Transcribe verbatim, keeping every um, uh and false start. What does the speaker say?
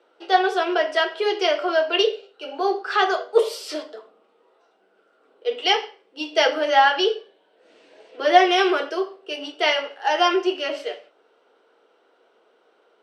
પિતાનો સંભાર ચાખ્યો ત્યારે ખબર પડી કે બહુ ખાધો ઉચ્ચ હતો. એટલે ગીતા ઘરે આવી. બધાને એમ હતું કે ગીતા આરામથી કહેશે,